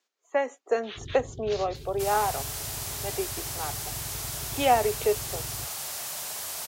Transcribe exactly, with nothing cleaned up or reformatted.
Sescent spesmiloj por jaro, meditis Marta. Kia riĉeco!